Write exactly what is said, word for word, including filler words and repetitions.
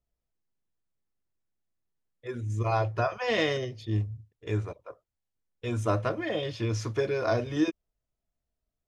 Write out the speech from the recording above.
Exatamente. Exata, exatamente. Eu super ali.